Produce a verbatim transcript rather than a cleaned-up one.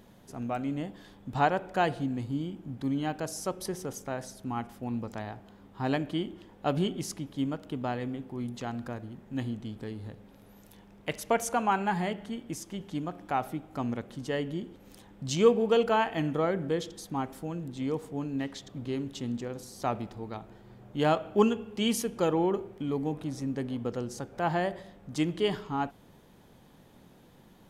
अंबानी ने भारत का ही नहीं दुनिया का सबसे सस्ता स्मार्टफोन बताया। हालांकि अभी इसकी कीमत के बारे में कोई जानकारी नहीं दी गई है। एक्सपर्ट्स का मानना है कि इसकी कीमत काफ़ी कम रखी जाएगी। जियो गूगल का एंड्रॉयड बेस्ड स्मार्टफोन जियो फोन नेक्स्ट गेम चेंजर साबित होगा। यह उन तीस करोड़ लोगों की ज़िंदगी बदल सकता है जिनके हाथ